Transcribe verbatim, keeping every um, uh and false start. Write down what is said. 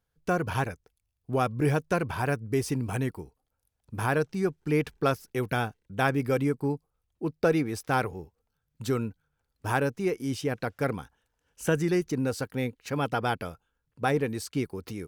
उत्तर भारत वा बृहत्तर भारत बेसिन भनेको भारतीय प्लेट प्लस एउटा दावी गरिएको उत्तरी विस्तार हो जुन भारतीय एसिया टक्करमा सजिलै चिन्न सक्ने क्षमताबाट बाहिर निस्किएको थियो।